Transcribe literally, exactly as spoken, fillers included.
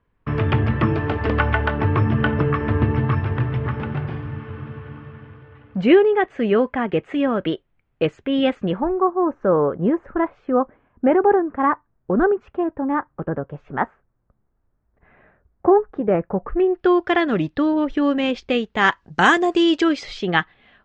じゅうにがつようか月曜日、エスピーエス 日本語放送ニュースフラッシュをメルボルンから尾道ケイトがお届けします。今期で国民党からの離党を表明していたバーナディ・ジョイス氏が